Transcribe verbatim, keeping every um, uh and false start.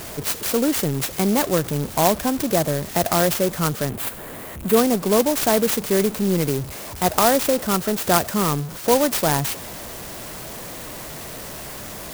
solutions, and networking all come together at R S A Conference. Join a global cybersecurity community at rsaconference.com forward slash